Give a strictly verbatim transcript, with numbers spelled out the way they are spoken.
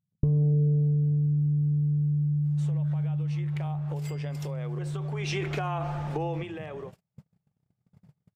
Solo ho pagato circa ottocento euro. Questo qui circa boh, mille euro.